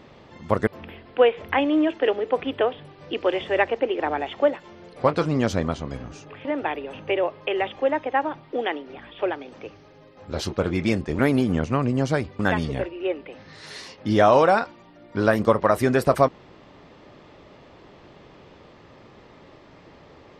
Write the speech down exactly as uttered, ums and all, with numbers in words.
Porque... Pues hay niños, pero muy poquitos, y por eso era que peligraba la escuela. ¿Cuántos niños hay más o menos? Ven varios, pero en la escuela quedaba una niña solamente. La superviviente. No hay niños, ¿no? ¿Niños hay? Una la niña. La superviviente. Y ahora, la incorporación de esta familia...